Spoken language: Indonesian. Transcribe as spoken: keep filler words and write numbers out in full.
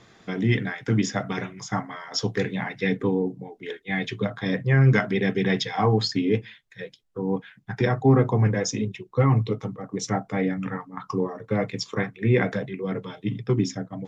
Bali, nah itu bisa bareng sama supirnya aja itu mobilnya juga kayaknya nggak beda-beda jauh sih kayak gitu. Nanti aku rekomendasiin juga untuk tempat wisata yang ramah keluarga, kids friendly, agak di luar Bali itu bisa kamu